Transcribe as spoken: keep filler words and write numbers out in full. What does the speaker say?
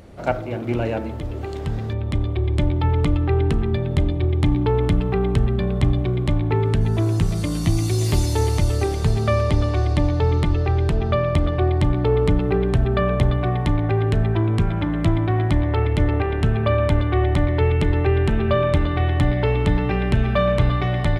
yang dilayani.